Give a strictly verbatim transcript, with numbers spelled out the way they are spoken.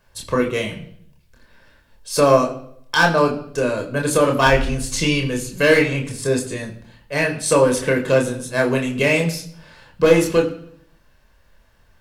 per game. So I know the Minnesota Vikings team is very inconsistent, and so is Kirk Cousins at winning games. But he's put